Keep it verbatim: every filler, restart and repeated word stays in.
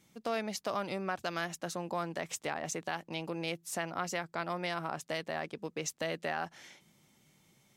Toimisto on ymmärtämään sitä sun kontekstia ja sitä, niin kuin niitä sen asiakkaan omia haasteita ja kipupisteitä ja